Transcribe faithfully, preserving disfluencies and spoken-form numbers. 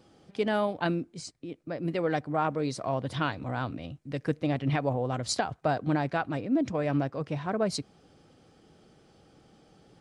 You know, I'm, I mean, there were like robberies all the time around me. The good thing I didn't have a whole lot of stuff. But when I got my inventory, I'm like, okay, how do I secure